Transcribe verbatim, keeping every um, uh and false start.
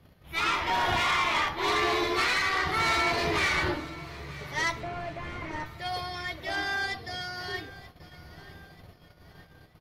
Satu darab enam enam. Satu darab tujuh tujuh.